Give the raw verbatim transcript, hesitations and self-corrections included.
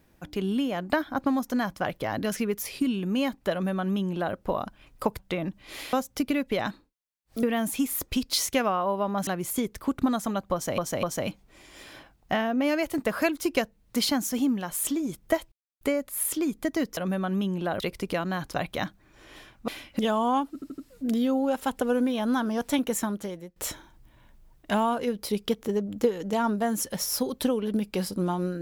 till leda att man måste nätverka. Det har skrivits hyllmeter om hur man minglar på Cocktail. Vad tycker du, Pia? Hur ens hisspitch ska vara och vad man ska visitkort man har samlat på sig. På sig, på sig. Men jag vet inte, själv tycker jag att det känns så himla slitet. Det är ett slitet uttal om hur man minglar, tycker jag, nätverka. Ja, jo, jag fattar vad du menar, men jag tänker samtidigt, ja, uttrycket, det, det, det används så otroligt mycket så att man